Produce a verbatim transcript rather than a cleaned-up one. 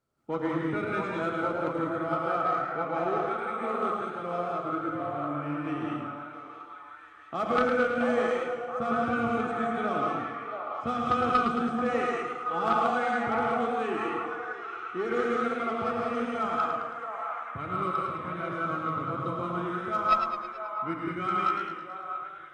ఒక international airport వచ్చిన తర్వాత ఒక ఔటర్ వచ్చిన తర్వాత అభివృద్ధి ప్రారంభమైంది. అభివృద్ధి సంపద సృష్టించడం, సంపద సృష్టిస్తే ఆదాయం పెరుగుతుంది. ఈ రోజు మన పనులు పనులు ప్రభుత్వం పనులు విద్యుత్ కానీ